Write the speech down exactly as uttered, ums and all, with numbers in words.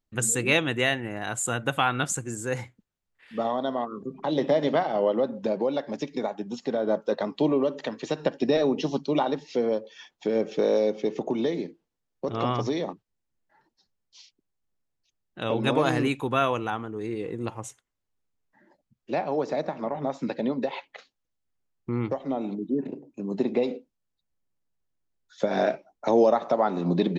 بس جامد يعني، اصل هتدافع عن نفسك ازاي؟ بقى انا ما فيش حل تاني بقى. هو الواد ده بقول لك ماسكني تحت الديسك ده ده ده كان طول الواد كان في سته ابتدائي، وتشوفه تقول عليه في في في في, في كليه. الواد كان اه. فظيع. وجابوا فالمهم، اهاليكوا بقى ولا عملوا ايه؟ ايه اللي حصل؟ لا هو ساعتها احنا رحنا اصلا، ده كان يوم ضحك. امم. رحنا للمدير، المدير جاي، فهو راح طبعا للمدير